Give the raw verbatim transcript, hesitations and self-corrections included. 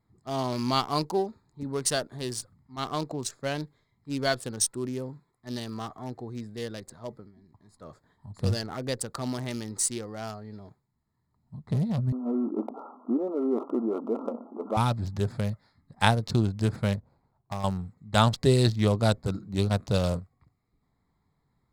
Um, my uncle, he works at his my uncle's friend. He raps in a studio, and then my uncle, he's there like to help him and, and stuff. Okay. So then I get to come with him and see around, you know. Okay, I mean, it's, being in a real studio is different. The vibe is different. The attitude is different. Um, downstairs, you all got the you got the